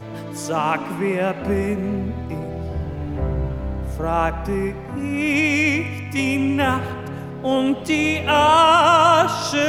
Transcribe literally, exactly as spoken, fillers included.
Sag, wer bin ich? Fragte ich die Nacht und die Asche.